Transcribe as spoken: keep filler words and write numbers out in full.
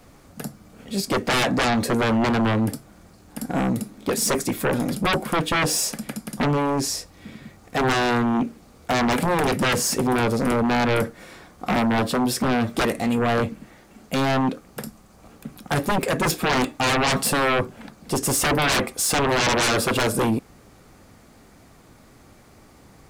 just get that down to the minimum. Um, get sixty first on this bulk purchase on these, and then um, I can only get this even though it doesn't really matter uh, much. I'm just gonna get it anyway, and I think at this point I want to just disable like some of the auto such as the